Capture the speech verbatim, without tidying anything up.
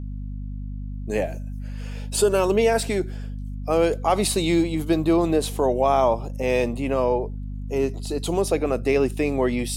Yeah. So now let me ask you, uh, obviously you, you've been doing this for a while, and, you know, it's, it's almost like on a daily thing where you